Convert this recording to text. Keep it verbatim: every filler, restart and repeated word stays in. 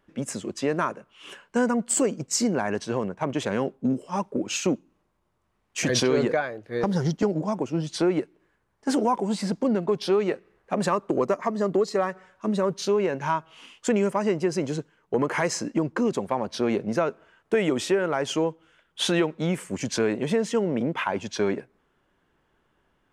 彼此所接纳的。但是当罪一进来了之后呢，他们就想用无花果树去遮掩，他们想去用无花果树去遮掩，但是无花果树其实不能够遮掩，他们想要躲的，他们想躲起来，他们想要遮掩它。所以你会发现一件事情，就是我们开始用各种方法遮掩。你知道，对有些人来说是用衣服去遮掩，有些人是用名牌去遮掩。